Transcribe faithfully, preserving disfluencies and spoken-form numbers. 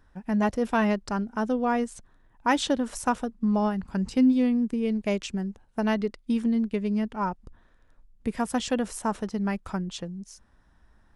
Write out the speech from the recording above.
and that if I had done otherwise, I should have suffered more in continuing the engagement than I did even in giving it up, because I should have suffered in my conscience.